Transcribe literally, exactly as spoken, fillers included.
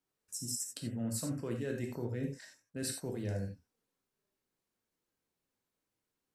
artistes qui vont s'employer à décorer l'Escurial.